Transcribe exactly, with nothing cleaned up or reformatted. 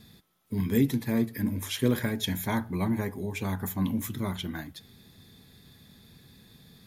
Onwetendheid en onverschilligheid zijn vaak belangrijke oorzaken van onverdraagzaamheid.